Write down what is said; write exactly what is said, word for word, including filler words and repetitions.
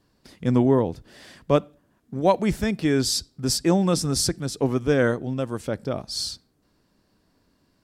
in the world. But what we think is this illness and the sickness over there will never affect us.